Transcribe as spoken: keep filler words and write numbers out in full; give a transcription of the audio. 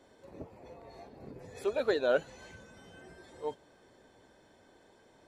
Solen skiner. Och